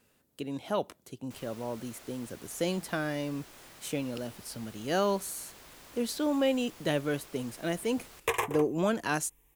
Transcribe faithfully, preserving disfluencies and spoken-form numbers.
getting help, taking care of all these things at the same time, sharing your life with somebody else. There's so many diverse things. And I think the one aspect